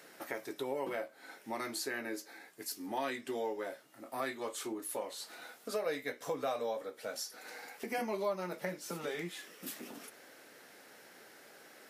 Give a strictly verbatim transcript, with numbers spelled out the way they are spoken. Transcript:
Look at the doorway. And what I'm saying is, it's my doorway and I go through it first. It's alright, you get pulled all over the place. Again, we're going on a pencil leash.